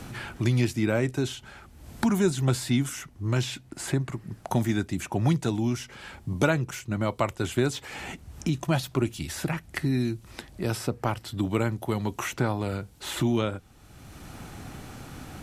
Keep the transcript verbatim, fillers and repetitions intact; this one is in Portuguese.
Linhas direitas, por vezes massivos, mas sempre convidativos, com muita luz, brancos na maior parte das vezes. E começo por aqui. Será que essa parte do branco é uma costela sua?